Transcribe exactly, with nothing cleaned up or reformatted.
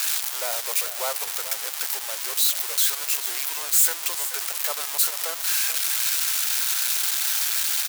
la, los resguardos pertinentes con mayor circulación en sus vehículos en el centro, donde estas cámaras no se están